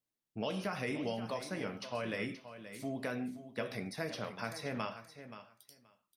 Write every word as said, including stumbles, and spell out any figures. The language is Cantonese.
我依家喺旺角西洋菜里，附近有停車場泊車嗎